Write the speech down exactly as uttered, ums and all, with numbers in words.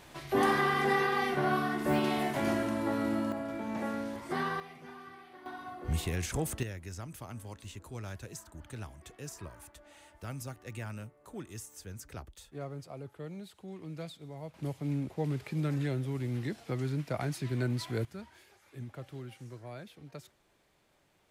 Michael Schruff, der gesamtverantwortliche Chorleiter, ist gut gelaunt. Es läuft. Dann sagt er gerne, cool ist's, wenn's klappt. Ja, wenn's alle können, ist cool. Und dass überhaupt noch einen Chor mit Kindern hier in Solingen gibt, weil wir sind der einzige Nennenswerte im katholischen Bereich. Und das